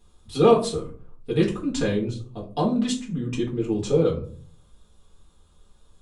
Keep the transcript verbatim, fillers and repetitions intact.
The answer that it contains an undistributed middle term.